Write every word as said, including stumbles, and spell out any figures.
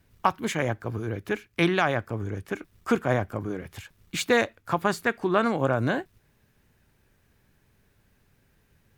altmış ayakkabı üretir, elli ayakkabı üretir, kırk ayakkabı üretir. İşte kapasite kullanım oranı